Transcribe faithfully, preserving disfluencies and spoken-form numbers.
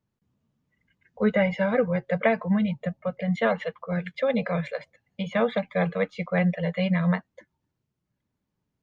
Kui ta ei saa aru, et ta praegu mõnitab potentsiaalset koalitsioonikaaslast, siis ausalt öelda otsigu endale teine amet.